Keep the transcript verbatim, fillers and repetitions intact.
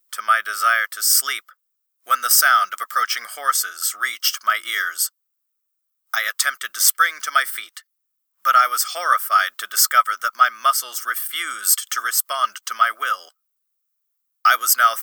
to my desire to sleep when the sound of approaching horses reached my ears. I attempted to spring to my feet, but I was horrified to discover that my muscles refused to respond to my will. I was now